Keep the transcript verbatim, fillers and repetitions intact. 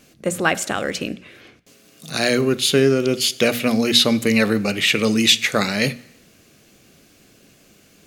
this lifestyle routine? I would say that it's definitely something everybody should at least try.